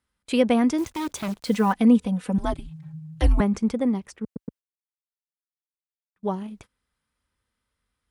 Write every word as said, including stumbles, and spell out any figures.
She abandoned the attempt to draw anything from Letty and went into the next room. Wide.